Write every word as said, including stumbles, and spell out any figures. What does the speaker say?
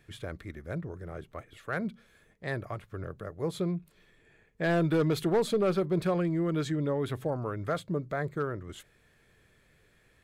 Stampede event organized by his friend and entrepreneur Brett Wilson. And uh, Mister Wilson, as I've been telling you and as you know, is a former investment banker and was